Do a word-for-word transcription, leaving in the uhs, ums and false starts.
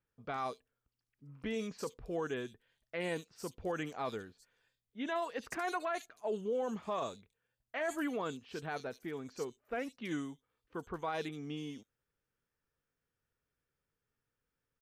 about being supported and supporting others. You know, it's kind of like a warm hug. Everyone should have that feeling. So thank you for providing me